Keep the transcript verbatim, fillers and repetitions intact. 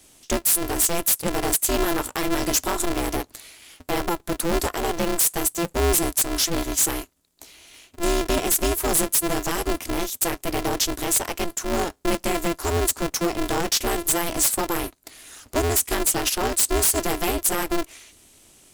stützen, dass jetzt über das Thema noch einmal gesprochen werde. Baerbock betonte allerdings, dass die Umsetzung schwierig sei. Die B S W-Vorsitzende Wagenknecht sagte der deutschen Presseagentur, mit der Willkommenskultur in Deutschland sei es vorbei. Bundeskanzler Scholz müsse der Welt sagen,